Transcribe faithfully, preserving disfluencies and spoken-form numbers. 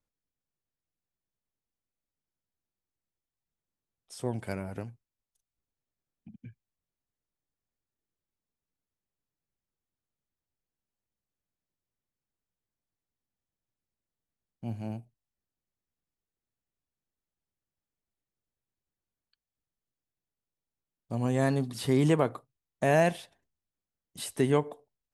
Son kararım. Hı hı. Ama yani şeyle bak. Eğer işte yok